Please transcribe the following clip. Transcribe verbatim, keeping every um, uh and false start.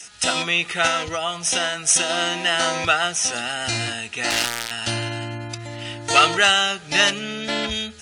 ถ้าไม่ข้าร้องสรรเสริญนางมาสากาความรักนั้น